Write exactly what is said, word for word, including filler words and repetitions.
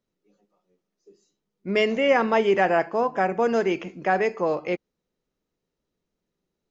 Mende amaierarako karbonorik gabeko ekoizpen berria lortu zen.